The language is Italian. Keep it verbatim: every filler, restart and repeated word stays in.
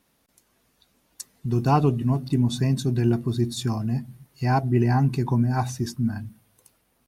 Dotato di un ottimo senso della posizione, è abile anche come assist man.